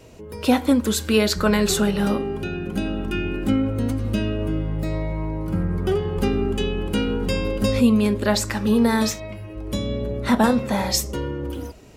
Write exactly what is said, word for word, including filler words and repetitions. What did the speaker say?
¿Qué hacen tus pies con el suelo? Y mientras caminas, avanzas